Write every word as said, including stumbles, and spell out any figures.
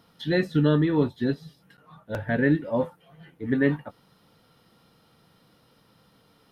Today's tsunami was just a herald of imminent